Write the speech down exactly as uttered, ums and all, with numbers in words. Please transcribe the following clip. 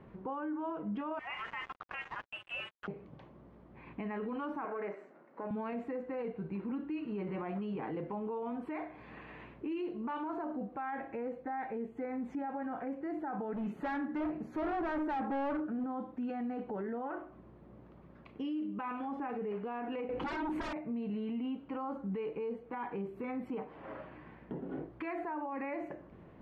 polvo. Yo en algunos sabores, como es este de Tutti Frutti y el de vainilla, le pongo once. Y vamos a ocupar esta esencia, bueno, este saborizante, solo da sabor, no tiene color. Y vamos a agregarle quince mililitros de esta esencia. ¿Qué sabores?